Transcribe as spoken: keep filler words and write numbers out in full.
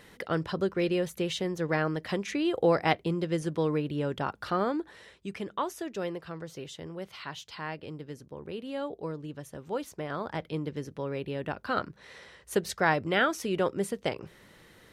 on public radio stations around the country or at indivisible radio dot com. You can also join the conversation with hashtag Indivisible Radio or leave us a voicemail at indivisible radio dot com. Subscribe now so you don't miss a thing.